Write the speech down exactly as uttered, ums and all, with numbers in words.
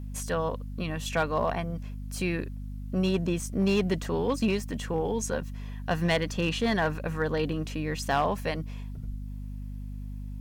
still, you know, struggle and to need these need the tools, use the tools of of meditation, of, of relating to yourself, and